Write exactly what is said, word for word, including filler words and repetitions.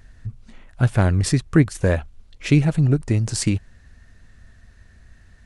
I found Missus Briggs there, she having looked in to see